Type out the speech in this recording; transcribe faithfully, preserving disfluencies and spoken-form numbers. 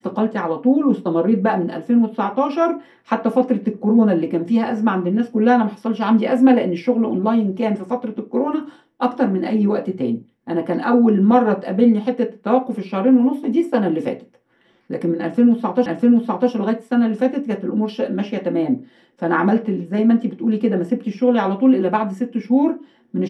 استقالتي على طول، واستمريت بقى من ألفين وتسعتاشر حتى فترة الكورونا اللي كان فيها أزمة عند الناس كلها. أنا ما حصلش عندي أزمة لأن الشغل أونلاين كان في فترة الكورونا أكتر من أي وقت تاني. أنا كان أول مرة تقابلني حتة التوقف الشهرين ونص دي السنة اللي فاتت، لكن من ألفين وتسعتاشر ألفين وتسعتاشر لغاية السنة اللي فاتت كانت الأمور ماشية تمام. فأنا عملت زي ما أنت بتقولي كده، ما سبتش الشغل على طول إلا بعد ست شهور من